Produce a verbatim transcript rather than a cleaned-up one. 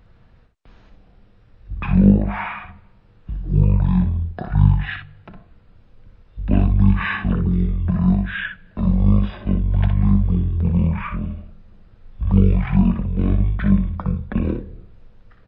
George William Crisp va néixer a Londres, no germans en total.